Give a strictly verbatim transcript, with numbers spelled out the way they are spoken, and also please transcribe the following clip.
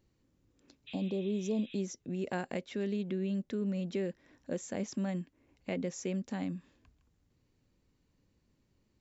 and the reason is we are actually doing two major assessments at the same time